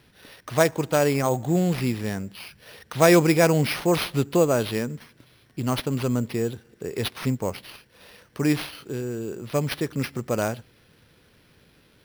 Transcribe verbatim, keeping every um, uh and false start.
que vai cortar em alguns eventos, que vai obrigar um esforço de toda a gente, e nós estamos a manter estes impostos. Por isso, vamos ter que nos preparar